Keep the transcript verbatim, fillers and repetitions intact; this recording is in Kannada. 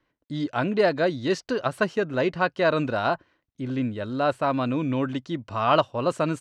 ಈ ಅಂಗ್ಡ್ಯಾಗ ಎಷ್ಟ್ ಅಸಹ್ಯದ್ ಲೈಟ್ ಹಾಕ್ಯಾರಂದ್ರ ಇಲ್ಲಿನ್ ಎಲ್ಲಾ ಸಾಮಾನು ನೋಡ್ಲಿಕ್ಕಿ ಭಾಳ ಹೊಲಸ್ ಅನಸ್ತಾವ್.